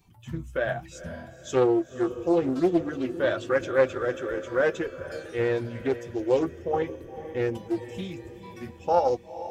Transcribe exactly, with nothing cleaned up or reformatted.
too fast. So you're pulling really, really fast. Ratchet, ratchet, ratchet, ratchet, ratchet, and you get to the load point, and the teeth, the pulp,